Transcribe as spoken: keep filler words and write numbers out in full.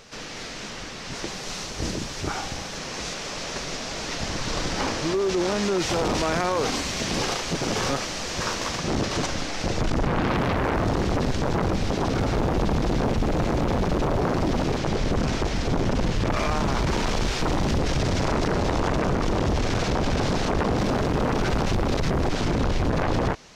Blew the windows out of my house.